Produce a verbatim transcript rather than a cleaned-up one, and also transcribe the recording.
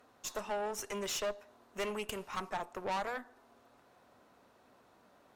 the holes in the ship, then we can pump out the water.